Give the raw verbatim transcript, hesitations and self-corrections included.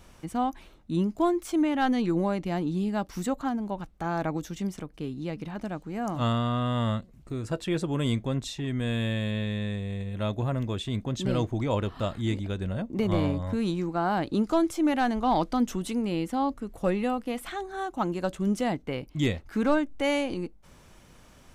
그래서 인권 침해라는 용어에 대한 이해가 부족한 것 같다라고 조심스럽게 이야기를 하더라고요. 아, 그 사측에서 보는 인권 침해라고 하는 것이 인권 침해라고 네. 보기 어렵다 이 얘기가 되나요? 네네. 아. 그 이유가 인권 침해라는 건 어떤 조직 내에서 그 권력의 상하 관계가 존재할 때, 예. 그럴 때